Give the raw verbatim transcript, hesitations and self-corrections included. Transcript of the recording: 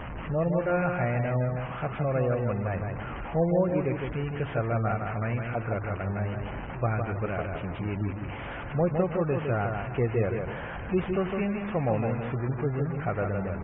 नर्मदा हायेनाव हाथनरायाव मोननाय होमो इरेक्टसनि गोसारलाना थानाय हाग्रा थालांनाय बाहागोफोरा दिन्थियो दि मध्य प्रदेशआ गेजेर ख्रीष्टसिम समावनो सुबुंफोरजों थाजादोंमोन।